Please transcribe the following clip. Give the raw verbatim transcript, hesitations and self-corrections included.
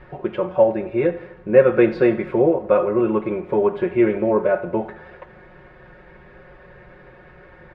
which I'm holding here. Never been seen before, but we're really looking forward to hearing more about the book